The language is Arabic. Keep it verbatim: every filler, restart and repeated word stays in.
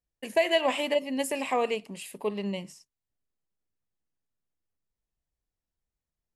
الفايدة الوحيدة في الناس اللي حواليك، مش في كل الناس.